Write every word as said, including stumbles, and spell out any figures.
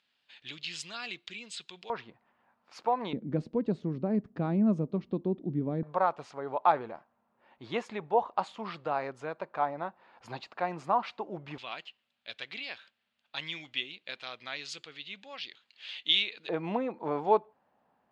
Люди знали принципы Божьи. Вспомни, Господь осуждает Каина за то, что тот убивает брата своего Авеля. Если Бог осуждает за это Каина, значит, Каин знал, что убивать – это грех, а не убей – это одна из заповедей Божьих. И мы вот